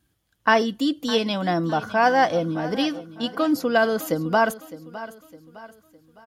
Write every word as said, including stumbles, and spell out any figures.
Haití tiene una embajada en Madrid y consulados en Barcelona.